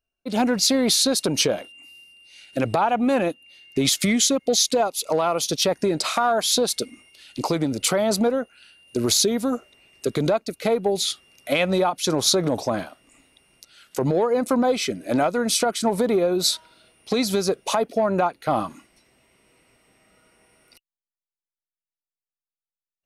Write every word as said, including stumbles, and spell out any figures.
eight hundred series system check. In about a minute, these few simple steps allowed us to check the entire system, including the transmitter, the receiver, the conductive cables, and the optional signal clamp. For more information and other instructional videos, please visit pipehorn dot com.